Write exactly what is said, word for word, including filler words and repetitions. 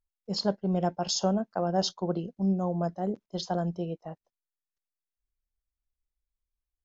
És la primera persona que va descobrir un nou metall des de l'antiguitat.